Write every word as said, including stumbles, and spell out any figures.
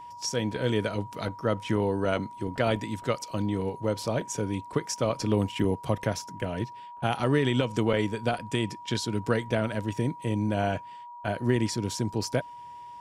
saying earlier that I, I grabbed your um, your guide that you've got on your website, so the Quick Start to Launch Your Podcast guide. Uh, I really love the way that that did just sort of break down everything in uh, uh, really sort of simple steps.